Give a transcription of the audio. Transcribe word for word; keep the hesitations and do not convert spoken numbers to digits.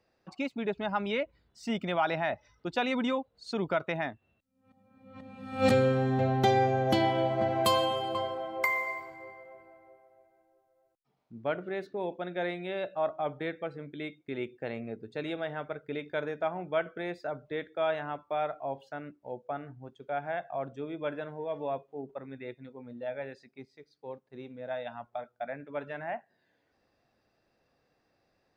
आज की इस वीडियो में हम ये सीखने वाले हैं। तो चलिए वीडियो शुरू करते हैं। वर्डप्रेस को ओपन करेंगे और अपडेट पर सिंपली क्लिक करेंगे। तो चलिए मैं यहाँ पर क्लिक कर देता हूँ। वर्डप्रेस अपडेट का यहाँ पर ऑप्शन ओपन हो चुका है और जो भी वर्जन होगा वो आपको ऊपर में देखने को मिल जाएगा, जैसे कि सिक्स फोर थ्री मेरा यहाँ पर करंट वर्जन है।